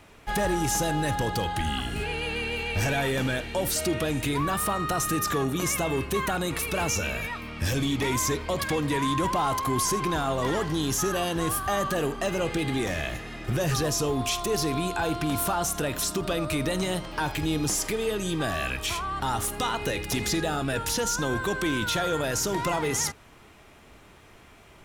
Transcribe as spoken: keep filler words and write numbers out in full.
který se nepotopí. Hrajeme o vstupenky na fantastickou výstavu Titanic v Praze. Hlídej si od pondělí do pátku signál lodní sirény v éteru Evropy dvě. Ve hře jsou čtyři V I P Fast Track vstupenky denně a k nim skvělý merch. A v pátek ti přidáme přesnou kopii čajové soupravy s